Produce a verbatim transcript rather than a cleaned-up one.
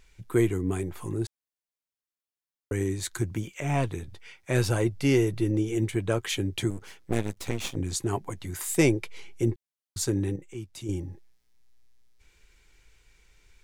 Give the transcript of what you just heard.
greater mindfulness. Phrase could be added, as I did in the introduction to Meditation is Not What You Think in two thousand eighteen.